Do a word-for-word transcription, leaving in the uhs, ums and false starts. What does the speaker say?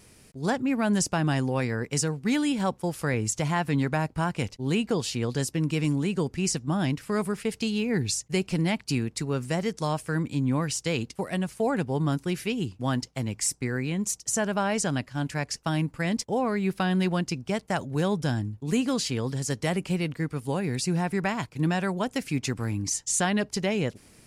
"Let me run this by my lawyer" is a really helpful phrase to have in your back pocket. Legal Shield has been giving legal peace of mind for over fifty years. They connect you to a vetted law firm in your state for an affordable monthly fee. Want an experienced set of eyes on a contract's fine print, or you finally want to get that will done? Legal Shield has a dedicated group of lawyers who have your back, no matter what the future brings. Sign up today at